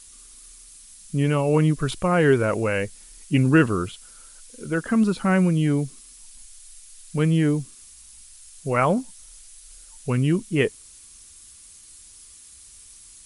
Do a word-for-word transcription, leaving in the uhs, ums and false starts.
You know, when you perspire that way in rivers, there comes a time when you, when you, well, when you it.